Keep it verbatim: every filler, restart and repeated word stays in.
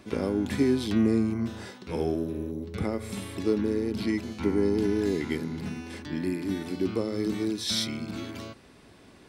out his name. Oh, Puff the magic dragon lived by the sea.